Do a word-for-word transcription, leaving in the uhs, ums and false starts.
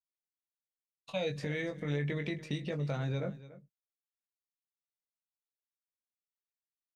अच्छा, theory of relativity थी क्या, बताना जरा।